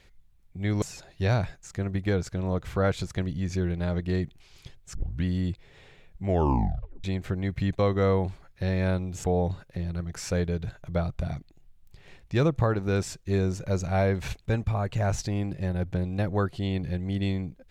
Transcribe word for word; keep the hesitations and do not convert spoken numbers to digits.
New, yeah, it's going to be good. It's going to look fresh. It's going to be easier to navigate. It's going to be more gene for new people logo and full, and I'm excited about that. The other part of this is, as I've been podcasting and I've been networking and meeting